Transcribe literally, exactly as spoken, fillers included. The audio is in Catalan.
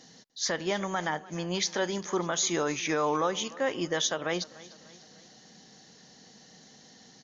Seria nomenat Ministre d'Informació Geològica i de Serveis.